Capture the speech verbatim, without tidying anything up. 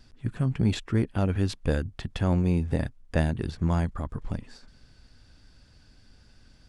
You come to me straight out of his bed to tell me that that is my proper place.